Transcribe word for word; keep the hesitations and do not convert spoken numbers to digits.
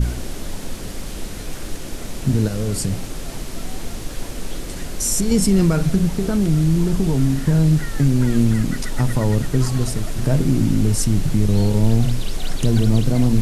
de la doce. Sí, sin embargo, pues es que también le jugó mucho eh, a favor pues los Zendikar y le sirvió de alguna otra manera.